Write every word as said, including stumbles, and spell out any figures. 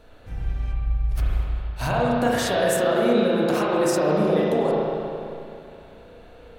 هل تخشى إسرائيل من تحول السعودية لقوة